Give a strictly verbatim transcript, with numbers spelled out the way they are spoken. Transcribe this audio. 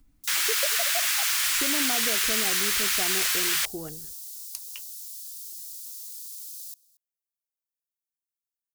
Chiemo ma Jo-Kenya duto chamo en kuon.